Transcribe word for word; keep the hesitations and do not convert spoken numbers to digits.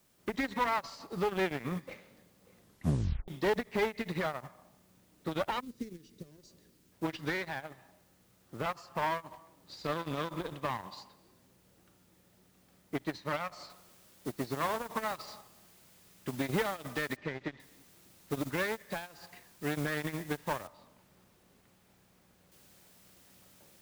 It is for us, the living, dedicated here to the unfinished task which they have thus far so nobly advanced. It is for us, it is rather for us to be here dedicated to the great task remaining before us.